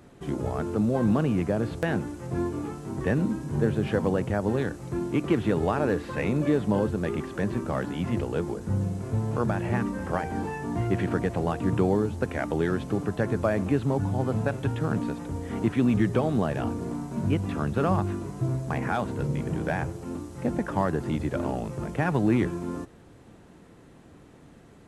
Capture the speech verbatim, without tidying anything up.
you want, the more money you got to spend. Then there's the Chevrolet Cavalier. It gives you a lot of the same gizmos that make expensive cars easy to live with, for about half the price. If you forget to lock your doors, the Cavalier is still protected by a gizmo called a theft deterrent system. If you leave your dome light on, it turns it off. My house doesn't even do that. Get the car that's easy to own, a Cavalier.